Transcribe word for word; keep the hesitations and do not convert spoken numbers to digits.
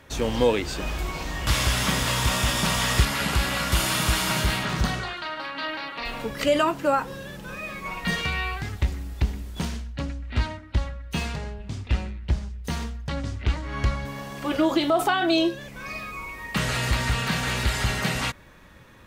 Maurice. Pour créer l'emploi. Pour nourrir ma famille.